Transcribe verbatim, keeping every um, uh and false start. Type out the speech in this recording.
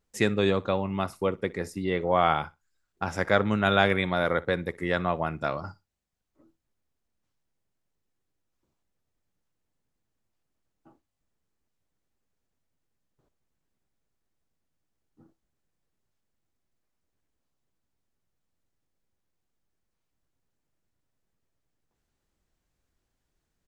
siendo yo que aún más fuerte que sí llegó a, a sacarme una lágrima de repente que ya no aguantaba.